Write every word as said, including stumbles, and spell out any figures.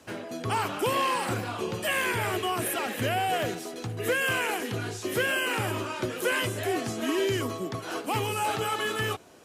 Agora é a nossa vez! Vem! Vem! Vem comigo! Vamos lá, meu menino!